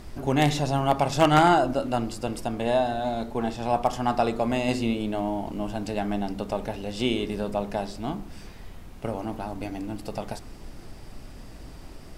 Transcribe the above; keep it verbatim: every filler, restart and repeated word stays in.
Coneixes en una persona, doncs, doncs també coneixes a la persona tal i com és i, i no, no senzillament en tot el que has llegit i tot el que has, no? Però bueno, clar, òbviament doncs, tot el que has